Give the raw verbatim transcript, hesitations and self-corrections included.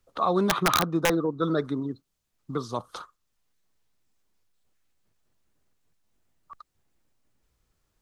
او ان احنا حد ده يرد لنا الجميل. بالظبط.